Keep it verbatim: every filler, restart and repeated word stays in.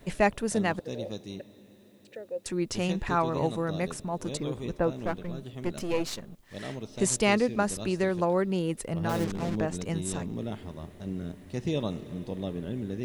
Effect was inevitable. Struggled to retain power over a mixed multitude without suffering vitiation. His standard must be their lower needs and not his own best insight.